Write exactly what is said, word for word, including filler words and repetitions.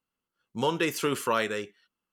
Monday through Friday,